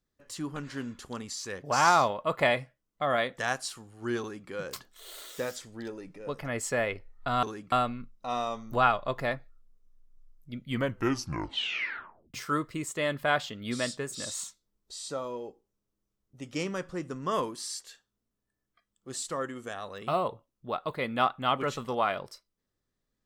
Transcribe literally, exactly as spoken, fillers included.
two hundred twenty-six. Wow. Okay. All right. That's really good. That's really good. What can I say? Um, really good. Um, um, wow. Okay. You, you meant business. True P stand fashion. You meant business. So, the game I played the most was Stardew Valley. Oh. Well, okay. Not not Breath which, of the Wild.